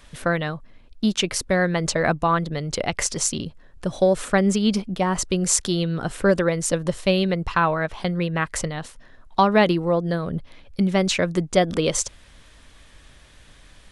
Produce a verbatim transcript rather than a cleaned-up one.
Inferno, each experimenter a bondman to ecstasy, the whole frenzied, gasping scheme a furtherance of the fame and power of Henry Maxineff, already world-known, inventor of the deadliest